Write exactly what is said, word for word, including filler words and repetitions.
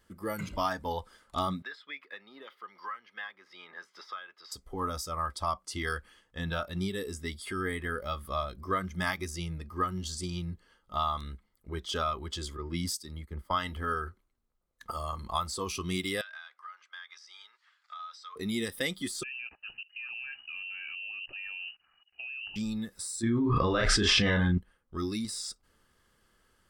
Grunge Bible. Um, this week, Anita from Grunge Magazine has decided to support us on our top tier, and uh, Anita is the curator of uh, Grunge Magazine, the Grunge Zine, um, which uh, which is released, and you can find her um, on social media at Grunge Magazine. Uh, so, Anita, thank you so much. Jean Sue, Alexis Shannon, release